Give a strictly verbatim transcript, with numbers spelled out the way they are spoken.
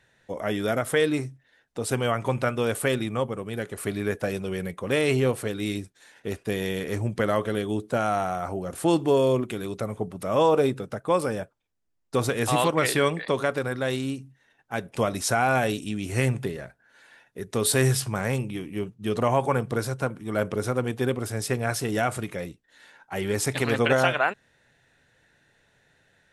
ayudar a Félix. Entonces me van contando de Félix, ¿no? Pero mira que Félix le está yendo bien en el colegio, Félix este, es un pelado que le gusta jugar fútbol, que le gustan los computadores y todas estas cosas ya. Entonces esa Ok, información ok. toca tenerla ahí actualizada y, y vigente ya. Entonces, man, yo, yo, yo trabajo con empresas, tam- la empresa también tiene presencia en Asia y África y hay veces Es que una me empresa toca, grande.